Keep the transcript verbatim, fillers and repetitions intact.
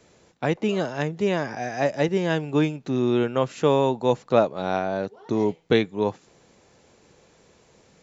I think I think I I I think I'm going to North Shore Golf Club uh to play golf.